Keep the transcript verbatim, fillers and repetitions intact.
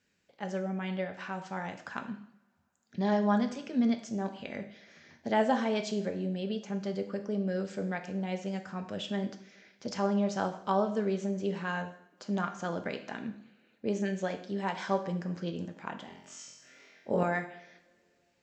as a reminder of how far I've come. Now, I want to take a minute to note here that as a high achiever, you may be tempted to quickly move from recognizing accomplishment to telling yourself all of the reasons you have to not celebrate them. Reasons like you had help in completing the projects, or